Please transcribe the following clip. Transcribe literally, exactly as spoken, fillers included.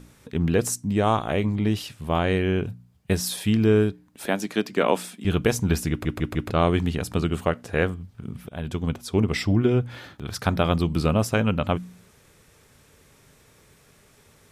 im letzten Jahr eigentlich, weil es viele Fernsehkritiker auf ihre Bestenliste gibt. Da habe ich mich erstmal so gefragt, hä, eine Dokumentation über Schule, was kann daran so besonders sein? Und dann habe ich